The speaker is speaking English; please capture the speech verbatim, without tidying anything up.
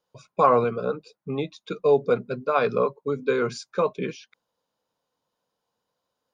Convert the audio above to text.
of Parliament need to open a dialogue with their Scottish